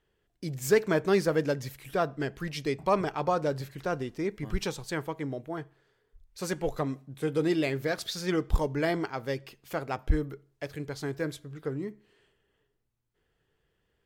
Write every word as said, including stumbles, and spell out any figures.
il disait que maintenant, ils avaient de la difficulté à... Mais Preach date pas, mais Abba a de la difficulté à dater, puis ouais. Preach a sorti un fucking bon point. Ça, c'est pour comme te donner l'inverse, puis ça, c'est le problème avec faire de la pub, être une personnalité un petit peu plus connue.